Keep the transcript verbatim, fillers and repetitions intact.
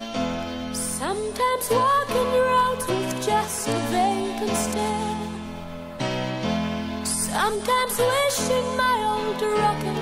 Sometimes walking roads with just a vacant stare. Sometimes wishing my old rocking